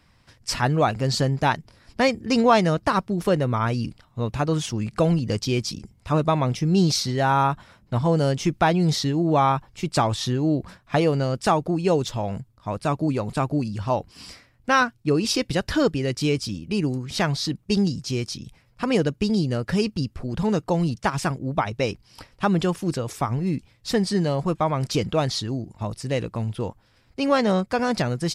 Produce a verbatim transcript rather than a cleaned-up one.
产卵跟生蛋。那另外呢，大部分的蚂蚁哦，它都是属于工蚁的阶级，它会帮忙去觅食啊，然后呢去搬运食物啊，去找食物，还有呢照顾幼虫，好照顾蛹，照顾蚁后。那有一些比较特别的阶级，例如像是兵蚁阶级，他们有的兵蚁呢可以比普通的工蚁大上五百倍，他们就负责防御，甚至呢会帮忙剪断食物好之类的工作。另外呢，刚刚讲的这些